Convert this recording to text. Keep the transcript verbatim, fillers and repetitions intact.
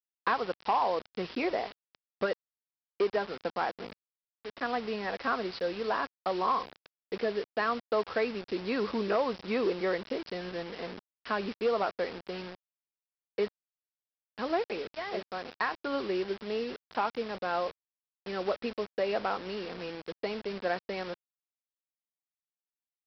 I was appalled to hear that, but it doesn't surprise me. It's kind of like being at a comedy show. You laugh along because it sounds so crazy to you, who knows you and your intentions and, and how you feel about certain things. It's hilarious. Yes. It's funny. Absolutely. It was me talking about, you know, what people say about me. I mean, the same things that I say on the